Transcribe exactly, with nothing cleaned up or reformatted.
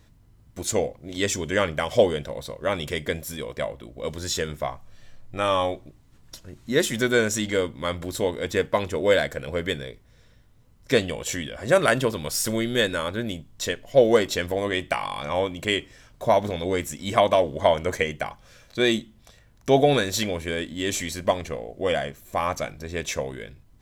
不错，也许我就让你当后援投手，让你可以更自由调度，而不是先发。那也许这真的是一个蛮不错，而且棒球未来可能会变得更有趣的，很像篮球什么 swing man 啊，就是你前后卫、前锋都可以打，然后你可以跨不同的位置，一号到五号你都可以打，所以多功能性，我觉得也许是棒球未来发展这些球员